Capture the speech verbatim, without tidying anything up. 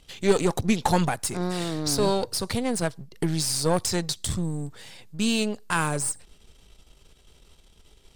You're, you're being combative. Mm. So, so Kenyans have resorted to being as